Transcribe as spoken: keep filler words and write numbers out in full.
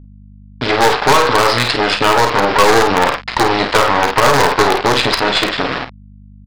Его вклад в развитие международного уголовного и гуманитарного права был очень значительным.